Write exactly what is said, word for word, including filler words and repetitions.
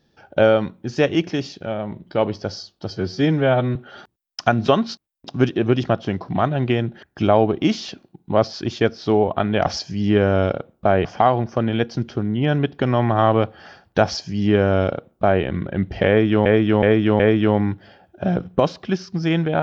Ähm, ist sehr eklig, ähm, glaube ich, dass, dass wir es sehen werden. Ansonsten würde würd ich mal zu den Commandern gehen. Glaube ich, was ich jetzt so an der, was wir bei Erfahrung von den letzten Turnieren mitgenommen habe, dass wir bei im Imperium, Imperium, Imperium äh, Bossklisken sehen werden.